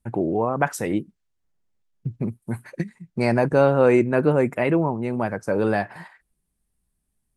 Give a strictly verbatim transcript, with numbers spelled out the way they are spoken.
của bác sĩ. Nghe nó có hơi nó có hơi ấy đúng không, nhưng mà thật sự là